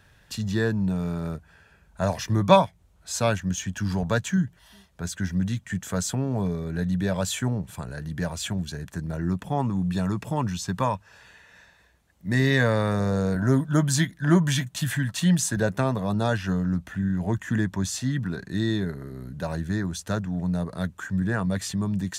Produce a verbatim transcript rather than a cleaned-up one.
quotidienne. Euh, alors, je me bats. Ça, je me suis toujours battu. Parce que je me dis que de toute façon, euh, la libération, enfin la libération, vous allez peut-être mal le prendre ou bien le prendre, je ne sais pas. Mais euh, l'objectif ultime, c'est d'atteindre un âge le plus reculé possible et euh, d'arriver au stade où on a accumulé un maximum d'expérience.